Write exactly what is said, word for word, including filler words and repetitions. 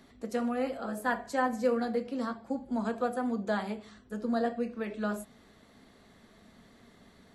त्याच्यामुळे सातच्या आत जेवणं देखील हा खूप महत्वाचा मुद्दा आहे जर तुम्हाला क्विक वेट लॉस